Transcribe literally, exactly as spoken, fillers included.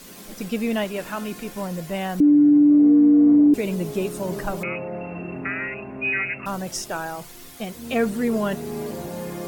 To give you an idea of how many people are in the band, creating the gatefold cover, comic style, and everyone